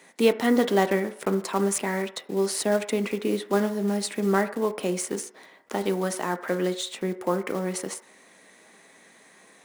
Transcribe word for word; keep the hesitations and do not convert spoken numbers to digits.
The appended letter from Thomas Garrett will serve to introduce one of the most remarkable cases that it was our privilege to report or assist.